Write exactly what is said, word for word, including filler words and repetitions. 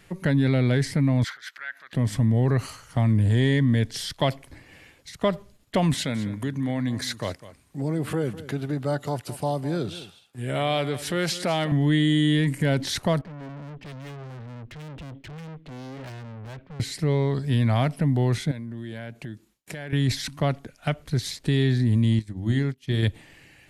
Kan julle luister na ons gesprek wat ons vanmôre gaan hê met Scott. Scott Thompson. Good morning, Scott. Morning, Fred. Good to be back after five years. Yeah, the first time we got Scott in twenty twenty, and that was still in Hartenbos, and we had to carry Scott up the stairs in his wheelchair